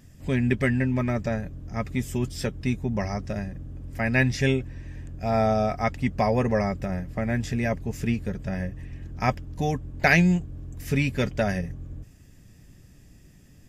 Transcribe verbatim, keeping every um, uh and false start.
को इंडिपेंडेंट बनाता है, आपकी सोच शक्ति को बढ़ाता है, फाइनेंशियल आपकी पावर बढ़ाता है, फाइनेंशियली आपको फ्री करता है, आपको टाइम फ्री करता है।